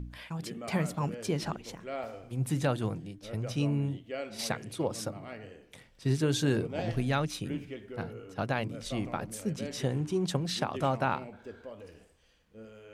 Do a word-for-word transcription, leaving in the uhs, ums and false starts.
然后请 Terence 帮我们介绍一下。名字叫做你曾经想做什么，其实就是我们会邀请啊，要带你去把自己曾经从小到大